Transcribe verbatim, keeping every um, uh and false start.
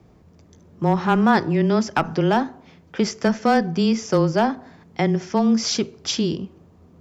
Mohamed Eunos Abdullah Christopher De Souza and Fong Sip Chee